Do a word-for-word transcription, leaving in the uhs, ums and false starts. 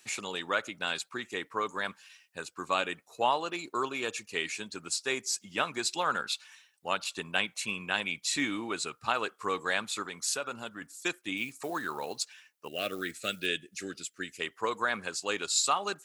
nationally recognized pre-K program has provided quality early education to the state's youngest learners. Launched in nineteen ninety-two as a pilot program serving seven hundred fifty four-year-olds, the lottery-funded Georgia's pre-K program has laid a solid